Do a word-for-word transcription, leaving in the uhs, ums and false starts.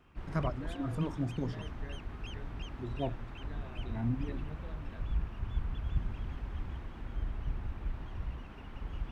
تبع موسم ألفين وخمستاشر بالظبط يعني.